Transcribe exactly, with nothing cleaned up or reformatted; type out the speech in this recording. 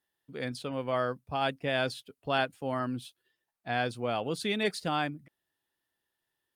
and some of our podcast platforms as well. We'll see you next time.